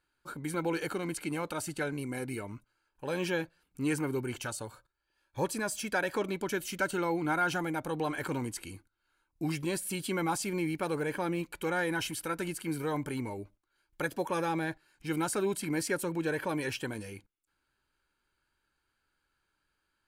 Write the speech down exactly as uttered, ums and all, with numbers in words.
by sme boli ekonomicky neotrasiteľným médiom. Lenže nie sme v dobrých časoch. Hoci nás číta rekordný počet čitateľov, narážame na problém ekonomický. Už dnes cítime masívny výpadok reklamy, ktorá je našim strategickým zdrojom príjmov. Predpokladáme, že v nasledujúcich mesiacoch bude reklamy ešte menej.